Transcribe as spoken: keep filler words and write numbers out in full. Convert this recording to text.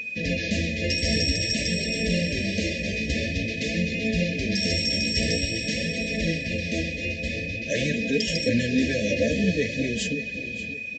Hayırdır, önemli bir haber mi bekliyorsun?